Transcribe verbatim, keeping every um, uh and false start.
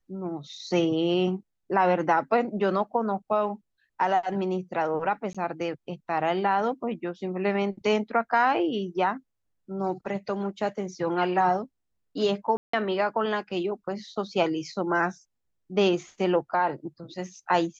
No sé, la verdad, pues yo no conozco a, a la administradora a pesar de estar al lado, pues yo simplemente entro acá y ya, no presto mucha atención al lado. Y es con mi amiga con la que yo pues socializo más de ese local. Entonces ahí